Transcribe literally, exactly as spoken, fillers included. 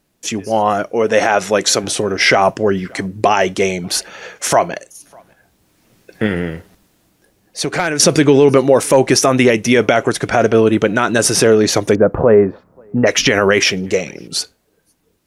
if you want, or they have like some sort of shop where you can buy games from it. Mm-hmm. So kind of something a little bit more focused on the idea of backwards compatibility, but not necessarily something that plays next generation games.